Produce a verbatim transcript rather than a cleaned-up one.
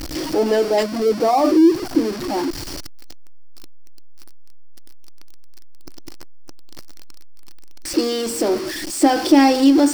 O meu dez mil dobra em cinco. Isso. Só que aí você